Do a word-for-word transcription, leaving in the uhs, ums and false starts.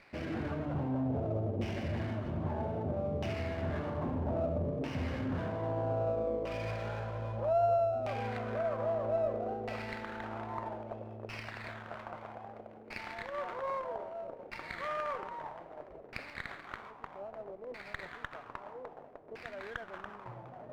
Tú para la vida con un